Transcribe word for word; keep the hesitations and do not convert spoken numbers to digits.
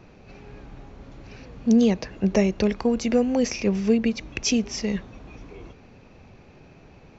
нет дай только у тебя мысли выбить птицы